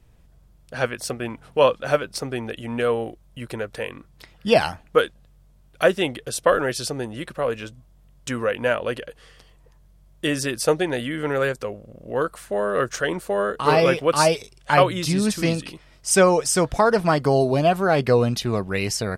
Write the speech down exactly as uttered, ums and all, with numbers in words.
have it something, well, have it something that you know you can obtain. Yeah. But I think a Spartan race is something that you could probably just do right now. Like, is it something that you even really have to work for or train for? Or I, like, what's, I, how I easy do is too think, easy? So, so part of my goal, whenever I go into a race or a